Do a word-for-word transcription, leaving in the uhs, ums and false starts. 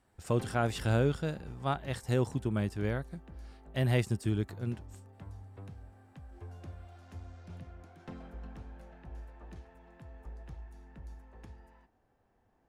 Fotografisch geheugen, waar echt heel goed om mee te werken. En heeft natuurlijk een...